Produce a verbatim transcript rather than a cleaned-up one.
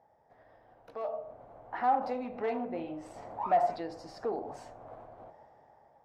But how do we bring these messages to schools?